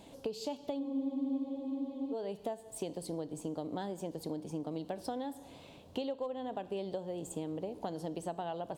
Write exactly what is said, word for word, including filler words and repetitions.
que ya está de estas ciento cincuenta y cinco, más de ciento cincuenta y cinco mil personas que lo cobran a partir del dos de diciembre, cuando se empieza a pagar la